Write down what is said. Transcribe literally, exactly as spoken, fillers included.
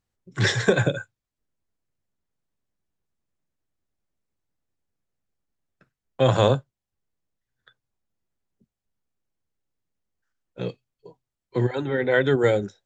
Aham. O Run, Bernardo, Run.